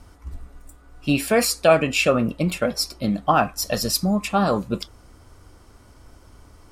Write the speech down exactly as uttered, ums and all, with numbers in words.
He first started showing interest in arts as a small child with